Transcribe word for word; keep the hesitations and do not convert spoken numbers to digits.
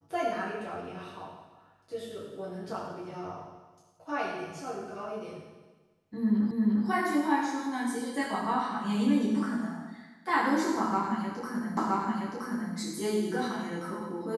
在哪里找也好，就是我能找的比较快一点，效率高一点。嗯嗯，换句话说呢，其实在广告行业，因为你不可能，大多数广告行业不可能，广告行业不可能直接一个行业的客户会